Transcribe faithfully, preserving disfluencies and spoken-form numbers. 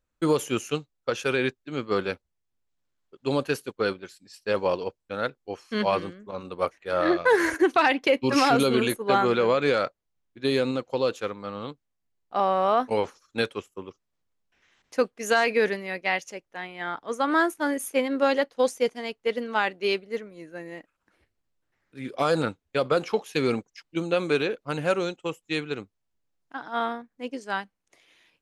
Bir basıyorsun. Kaşar eritti mi böyle? Domates de koyabilirsin, isteğe bağlı, opsiyonel. Of, Hı ağzım hı. sulandı bak ya. Fark ettim Turşuyla aslında birlikte böyle sulandı. var ya. Bir de yanına kola açarım ben onun. Aa, Of, ne tost olur. çok güzel görünüyor gerçekten ya. O zaman sana, senin böyle tost yeteneklerin var diyebilir miyiz hani? Aynen. Ya ben çok seviyorum küçüklüğümden beri. Hani her öğün tost diyebilirim. Aa, ne güzel.